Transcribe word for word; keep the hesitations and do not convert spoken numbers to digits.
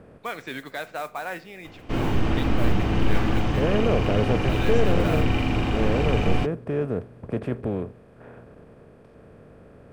Mano, você viu que o cara tava paradinho ali, tipo... É, não, o cara só tá esperando, né? É, não, com certeza. Porque, tipo...